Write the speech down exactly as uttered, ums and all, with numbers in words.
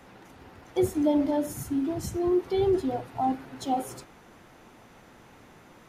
Is Linda seriously in danger or just...